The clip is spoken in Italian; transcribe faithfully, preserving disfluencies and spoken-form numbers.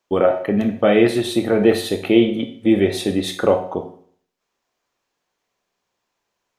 Ora che nel paese si credesse ch'egli vivesse di scrocco.